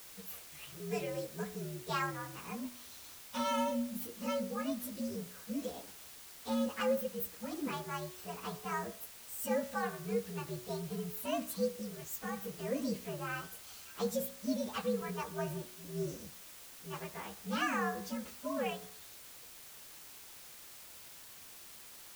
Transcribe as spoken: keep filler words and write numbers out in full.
literally looking down on them, and I wanted to be included. And I was at this point in my life that I felt so far removed from everything that instead of taking responsibility for that, I just hated everyone that wasn't me in that regard. Now, jump forward,